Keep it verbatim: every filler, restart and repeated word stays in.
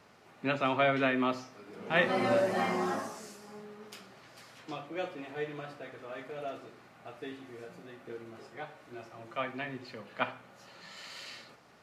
皆さんおはようございます。はい。おはようございます。まあくがつに入りましたけど、相変わらず暑い日々が続いておりますが、皆さんお変わりないでしょうか。